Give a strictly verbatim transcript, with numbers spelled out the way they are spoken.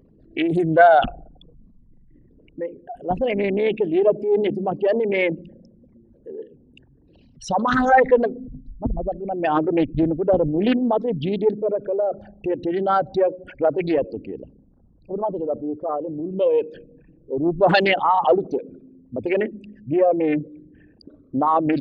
ඒ හින්දා මේ ලස්සන මේ මේක ලියලා තියෙන්නේ මම කියන්නේ මේ සමහර කරන මම මතක් වුණා මේ ආගම මේ කියනකොට අර මුලින්ම අපි ජීඩීඑල් පෙර කළ ටෙලිනාට්‍යයක් රට ගියත් කියලා. උනත් මතකද අපි ඒ කාලේ මුල්ම රූපවාහිනිය ආ අලුත මතකනේ ගියා මේ නාමි